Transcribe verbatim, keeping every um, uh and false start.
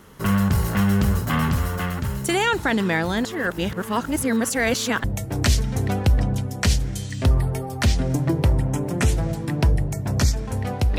Today on Friend of Maryland, we are talking to Mister Ashan.